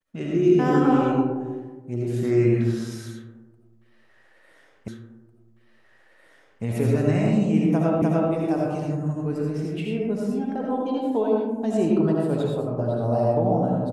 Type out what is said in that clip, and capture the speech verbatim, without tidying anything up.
Ele, ele fez, ele fez o Enem, ele estava tava, ele tava querendo alguma coisa desse tipo, assim, acabou que ele foi. Mas e aí, como é que foi a sua faculdade lá? É bom, né?